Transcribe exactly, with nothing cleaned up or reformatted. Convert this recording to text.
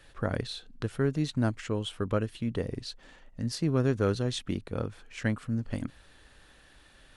Price, defer these nuptials for but a few days, and see whether those I speak of shrink from the payment.